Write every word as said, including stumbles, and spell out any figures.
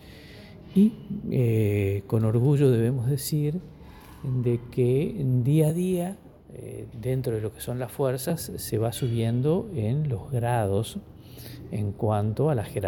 Y eh, con orgullo debemos decir de que día a día, eh, dentro de lo que son las fuerzas, se va subiendo en los grados en cuanto a la jerarquía.